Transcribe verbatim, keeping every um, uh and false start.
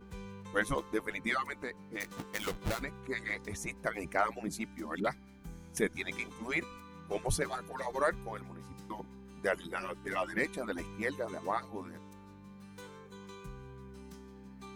Por eso, definitivamente, eh, en los planes que existan en cada municipio, ¿verdad?, se tiene que incluir cómo se va a colaborar con el municipio de la, de la derecha, de la izquierda, de abajo, de